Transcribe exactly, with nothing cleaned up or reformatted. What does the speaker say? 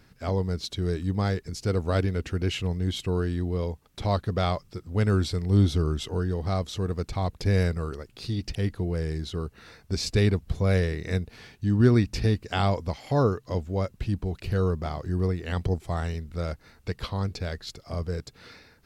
elements to it. You might, instead of writing a traditional news story, you will talk about the winners and losers, or you'll have sort of a top ten or like key takeaways or the state of play. And you really take out the heart of what people care about. You're really amplifying the the context of it.